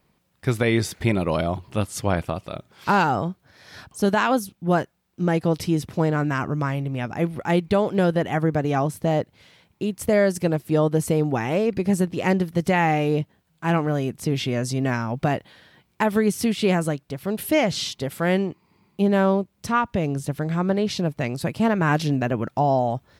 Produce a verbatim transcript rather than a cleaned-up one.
Because they use peanut oil. That's why I thought that. Oh. So that was what Michael T's point on that reminded me of. I, I don't know that everybody else that eats there is going to feel the same way, because at the end of the day, I don't really eat sushi, as you know, but every sushi has like different fish, different, you know, toppings, different combination of things. So I can't imagine that it would all